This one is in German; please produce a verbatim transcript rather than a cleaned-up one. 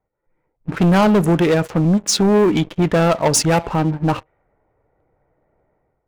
Im Finale wurde er von Mitsuo Ikeda aus Japan nach